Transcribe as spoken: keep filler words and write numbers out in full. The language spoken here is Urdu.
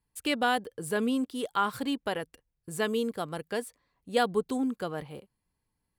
اس کے بعد زمین کی آخری پرت زمین کا مرکز یا بطون کور ہے ۔